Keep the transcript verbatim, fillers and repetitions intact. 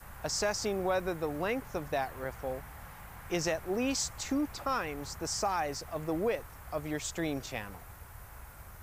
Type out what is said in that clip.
assessing whether the length of that riffle is at least two times the size of the width of your stream channel.